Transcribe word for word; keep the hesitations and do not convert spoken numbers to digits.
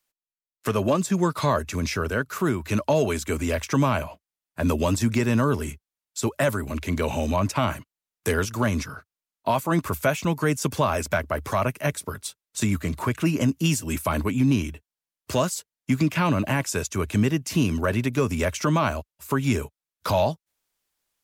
For the ones who work hard to ensure their crew can always go the extra mile, and the ones who get in early so everyone can go home on time, there's Grainger, offering professional-grade supplies backed by product experts so you can quickly and easily find what you need. Plus, you can count on access to a committed team ready to go the extra mile for you. Call,